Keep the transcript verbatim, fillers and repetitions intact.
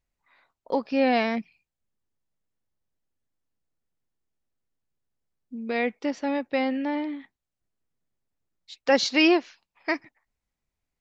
Okay. बैठते समय पहनना है। तशरीफ।